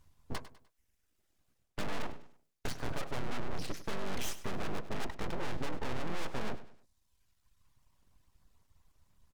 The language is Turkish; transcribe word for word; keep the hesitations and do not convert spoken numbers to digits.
Sistemler sistemler yapmaktadır. O yüzden önemli yapalım.